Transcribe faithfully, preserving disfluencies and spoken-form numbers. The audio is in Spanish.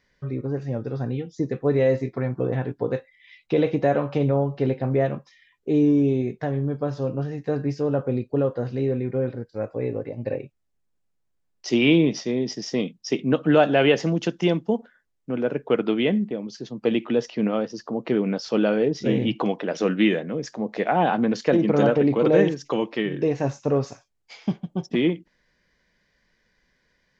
libros del Señor de los Anillos. Sí te podría decir, por ejemplo, de Harry Potter, que le quitaron, que no, que le cambiaron. Y también me pasó, no sé si te has visto la película o te has leído el libro del retrato de Dorian Gray. Sí, sí, sí, sí. sí. No, lo- la vi hace mucho tiempo, no la recuerdo bien. Digamos que son películas que uno a veces como que ve una sola vez y, y Sí. como que las olvida, ¿no? Es como que, ah, a menos que Sí, alguien pero te la la película recuerde, es es como que, desastrosa. sí.